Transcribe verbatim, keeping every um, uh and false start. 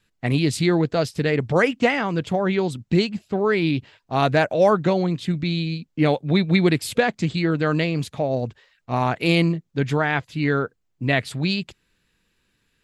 And he is here with us today to break down the Tar Heels' big three uh, that are going to be, you know, we, we would expect to hear their names called uh, in the draft here next week.